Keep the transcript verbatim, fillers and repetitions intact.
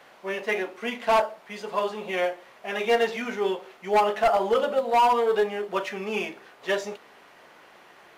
We're going to take a pre-cut piece of hosing here, and again, as usual, you want to cut a little bit longer than you, what you need, just in case.